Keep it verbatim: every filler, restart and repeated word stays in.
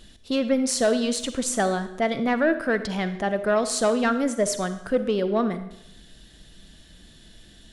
He had been so used to Priscilla that it never occurred to him that a girl so young as this one could be a woman.